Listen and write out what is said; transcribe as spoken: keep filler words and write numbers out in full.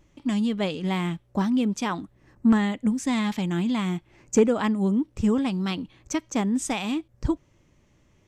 Nói như vậy là quá nghiêm trọng, mà đúng ra phải nói là chế độ ăn uống thiếu lành mạnh chắc chắn sẽ thúc